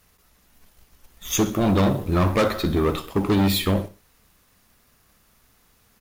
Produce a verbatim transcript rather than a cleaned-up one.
Cependant, l'impact de votre proposition